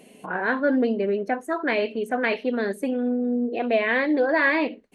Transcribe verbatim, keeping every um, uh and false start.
đó, hơn mình để mình chăm sóc này, thì sau này khi mà sinh em bé nữa ra ấy